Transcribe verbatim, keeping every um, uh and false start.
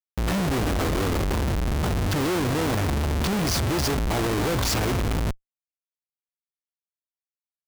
To learn more, please visit our website